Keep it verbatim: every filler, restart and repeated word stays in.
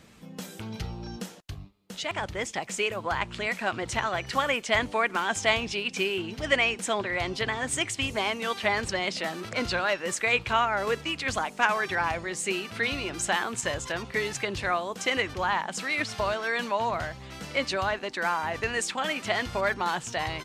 Check out this tuxedo black clear coat metallic twenty ten Ford Mustang G T with an eight-cylinder engine and a six-speed manual transmission. Enjoy this great car with features like power driver's seat, premium sound system, cruise control, tinted glass, rear spoiler, and more. Enjoy the drive in this twenty ten Ford Mustang.